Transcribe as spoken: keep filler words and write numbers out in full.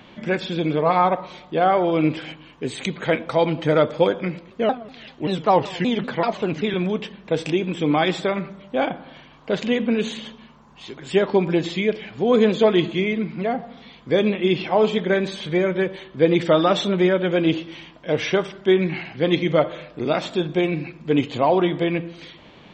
Plätze sind rar, ja, und es gibt kein, kaum Therapeuten, ja, und es braucht viel Kraft und viel Mut, das Leben zu meistern, ja. Das Leben ist sehr kompliziert. Wohin soll ich gehen, ja, wenn ich ausgegrenzt werde, wenn ich verlassen werde, wenn ich erschöpft bin, wenn ich überlastet bin, wenn ich traurig bin?